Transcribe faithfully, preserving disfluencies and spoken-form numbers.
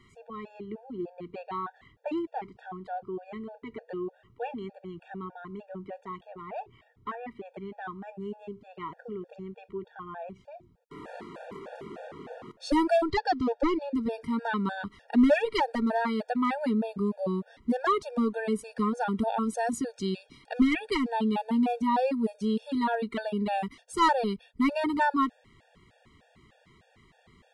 စီးပွားရေးလူဦးရေးနယ်ပယ်ကပရိသတ်တစ်ထောင်ကျော်ကိုရန်ကုန်တက္ကသိုလ်ဘွဲ့နေသဘင်ခမ်းမမှာမိန့်ခွန်းပြောကြားခဲ့ပါတယ်။ R F A သတင်းတောက်မငင်းငင်းပြေကအခုလိုသတင်းပေးပို့ထားပါတယ်ရှင်။ရန်ကုန်တက္ကသိုလ်ဘွဲ့နေသဘင်ခမ်းမမှာအမေရိကန်သမ္မတရဲ့သမိုင်းဝင်မိန့်ခွန်းကိုမြန်မာဒီမိုကရေစီခေါင်းဆောင်ဒေါ်အောင်ဆန်းစုကြည်အမေရိကန်နိုင်ငံနိုင်ငံခြားရေးဝန်ကြီးဟီလာရီကလင်တန်စတဲ့နိုင်ငံတကာမှာ